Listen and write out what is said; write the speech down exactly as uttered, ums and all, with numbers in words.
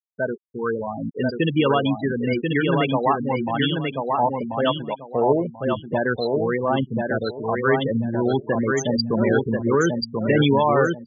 better storylines, and it's going to be a lot easier to make. You're going to make a lot more money. You're going to make a lot more money off the whole, playoff better storylines and better coverage and rules that make sense for American viewers than you are